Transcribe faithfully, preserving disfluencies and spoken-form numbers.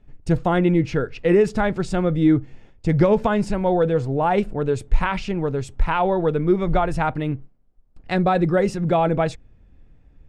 to find a new church. It is time for some of you to go find somewhere where there's life, where there's passion, where there's power, where the move of God is happening. And by the grace of God and by